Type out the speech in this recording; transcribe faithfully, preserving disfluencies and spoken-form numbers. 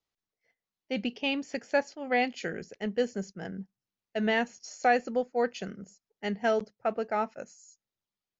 They became successful ranchers and businessmen, amassed sizable fortunes, and held public office.